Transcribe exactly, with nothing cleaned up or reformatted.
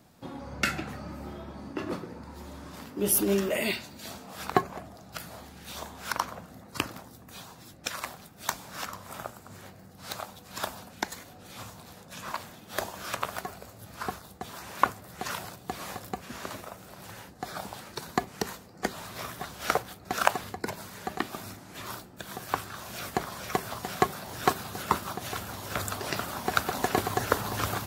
बिस्मिल्लाह।